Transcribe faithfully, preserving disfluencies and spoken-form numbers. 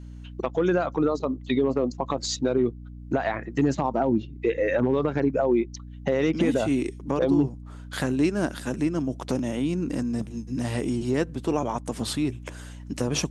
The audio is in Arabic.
فكل ده كل ده اصلا تيجي مثلا تفكر في السيناريو، لا يعني الدنيا صعبه قوي، الموضوع ده غريب قوي، هي ليه كده؟ ماشي برضو. خلينا خلينا مقتنعين ان النهائيات بتلعب على التفاصيل. انت يا باشا